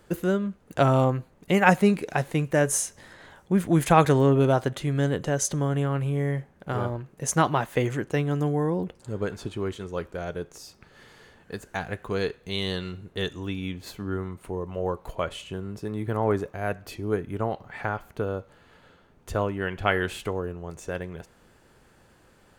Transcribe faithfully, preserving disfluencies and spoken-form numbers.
with them. Um, and I think I think that's we've we've talked a little bit about the two minute testimony on here. Um, yeah. It's not my favorite thing in the world. No, but in situations like that, it's it's adequate and it leaves room for more questions, and you can always add to it. You don't have to tell your entire story in one setting.